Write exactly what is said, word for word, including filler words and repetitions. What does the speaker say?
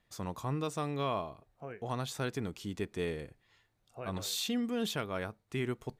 その神田さんがお話しされてるのを聞いてて、はい、あの新聞社がやっているポッ